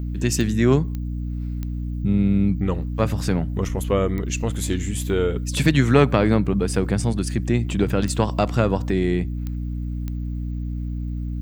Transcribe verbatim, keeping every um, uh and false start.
écouté ses vidéos ? Mmh, non, pas forcément. Moi je pense pas, je pense que c'est juste euh... si tu fais du vlog par exemple, bah ça a aucun sens de scripter, tu dois faire l'histoire après avoir tes